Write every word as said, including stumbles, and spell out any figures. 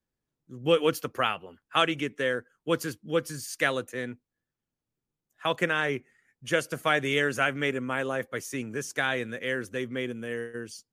What what's the problem? How do you get there? What's his what's his skeleton? How can I justify the errors I've made in my life by seeing this guy and the errors they've made in theirs?